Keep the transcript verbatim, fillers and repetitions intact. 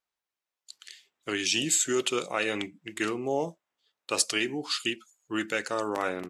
Regie führte Ian Gilmore, das Drehbuch schrieb Rebecca Ryan.